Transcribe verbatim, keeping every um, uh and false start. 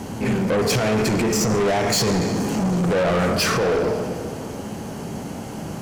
or trying to get some reaction, they are a troll.